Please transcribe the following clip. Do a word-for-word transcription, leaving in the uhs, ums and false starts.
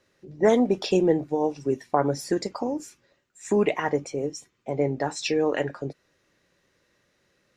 Then became involved with pharmaceuticals, food additives, and industrial and consumer goods.